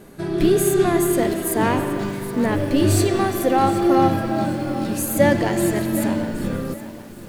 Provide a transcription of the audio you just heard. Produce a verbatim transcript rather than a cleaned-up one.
Pisma srca napišimo z roko iz vsega srca.